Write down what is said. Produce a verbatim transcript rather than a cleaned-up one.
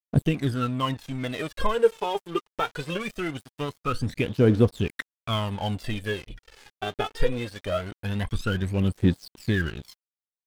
I think it was in a ninety minute. It was kind of hard to look back because Louis Theroux was the first person to get Joe Exotic um, on T V uh, about ten years ago in an episode of one of his series.